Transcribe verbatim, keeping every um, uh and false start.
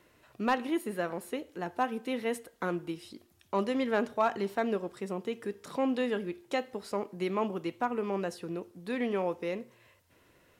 Malgré ces avancées, la parité reste un défi. En deux mille vingt-trois, les femmes ne représentaient que trente-deux virgule quatre pour cent des membres des parlements nationaux de l'Union européenne